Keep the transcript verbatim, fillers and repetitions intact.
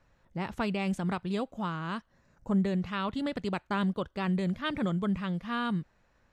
และไฟแดงสำหรับเลี้ยวขวาคนเดินเท้าที่ไม่ปฏิบัติตามกฎการเดินข้ามถนนบนทางข้าม